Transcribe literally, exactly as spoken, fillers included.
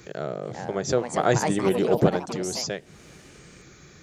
Uh, for myself, my eyes didn't really open until sec